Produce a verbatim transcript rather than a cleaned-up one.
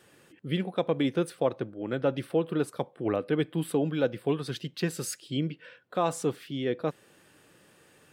Vin cu capabilități foarte bune, dar default-urile scapula. Trebuie tu să umbli la default-ul, să știi ce să schimbi ca să fie... Ca...